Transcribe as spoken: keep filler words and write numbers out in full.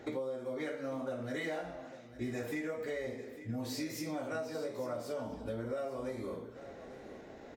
del gobierno de Almería y deciros que muchísimas gracias de corazón, de verdad lo digo.